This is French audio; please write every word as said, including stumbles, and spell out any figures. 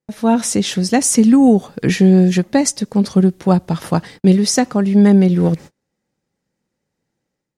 Voir ces choses-là, c'est lourd. Je, je peste contre le poids parfois, mais le sac en lui-même est lourd.